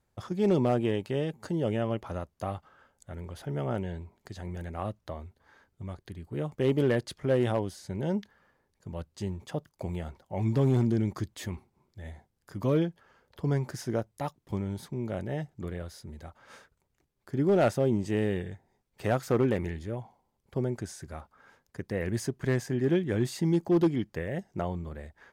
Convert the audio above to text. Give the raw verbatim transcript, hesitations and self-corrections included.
흑인 음악에게 큰 영향을 받았다라는 걸 설명하는 그 장면에 나왔던 음악들이고요. 베이비 렛츠 플레이 하우스는 그 멋진 첫 공연, 엉덩이 흔드는 그 춤, 네, 그걸 톰 행크스가 딱 보는 순간의 노래였습니다. 그리고 나서 이제 계약서를 내밀죠. 톰 행크스가. 그때 엘비스 프레슬리를 열심히 꼬드길 때 나온 노래,